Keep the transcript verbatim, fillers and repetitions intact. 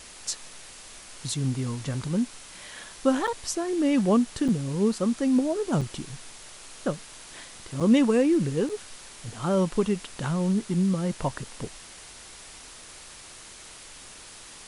resumed the old gentleman, perhaps I may want to know something more about you. So, tell me where you live, and I'll put it down in my pocket-book."